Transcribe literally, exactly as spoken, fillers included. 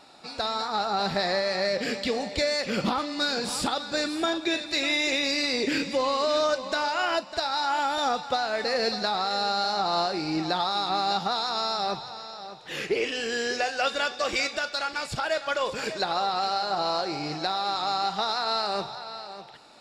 है, क्योंकि हम सब मंगते वो दाता। पढ़ ला इलाहा इल्लल्लाह, ज़रा तौहीद दा तराना सारे पढ़ो, ला इलाहा